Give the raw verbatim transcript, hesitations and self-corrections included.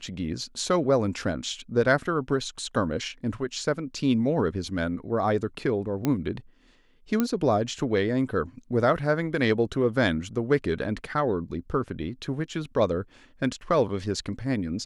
Portuguese so well entrenched that after a brisk skirmish, in which seventeen more of his men were either killed or wounded, he was obliged to weigh anchor, without having been able to avenge the wicked and cowardly perfidy to which his brother and twelve of his companions